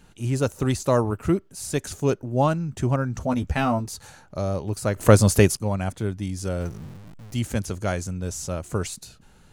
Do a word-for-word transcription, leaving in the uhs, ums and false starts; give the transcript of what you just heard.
He's a three-star recruit, six foot one, two hundred twenty pounds. Uh, looks like Fresno State's going after these uh, defensive guys in this uh, first